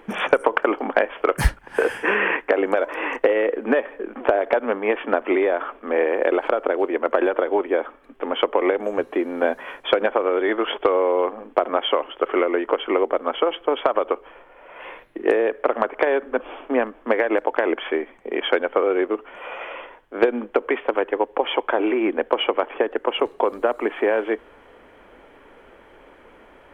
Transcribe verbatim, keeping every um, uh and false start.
Σε αποκαλώ μαέστρο. Καλημέρα. Ε, ναι, θα κάνουμε μια συναυλία με ελαφρά τραγούδια, με παλιά τραγούδια του Μεσοπολέμου με την Σόνια Θοδωρίδου στο Παρνασσό, στο Φιλολογικό Σύλλογο Παρνασσό, το Σάββατο. Ε, πραγματικά μια μεγάλη αποκάλυψη η Σόνια Θοδωρίδου. Δεν το πίστευα κι εγώ πόσο καλή είναι, πόσο βαθιά και πόσο κοντά πλησιάζει